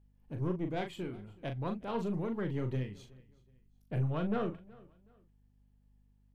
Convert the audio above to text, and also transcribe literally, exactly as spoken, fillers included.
And we'll be back soon at one thousand one Radio Days. And one note,